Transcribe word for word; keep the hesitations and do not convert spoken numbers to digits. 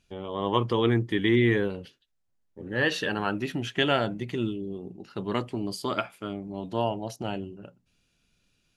وانا برضه اقول انت ليه. ماشي، انا ما عنديش مشكله اديك ال- الخبرات والنصائح في موضوع مصنع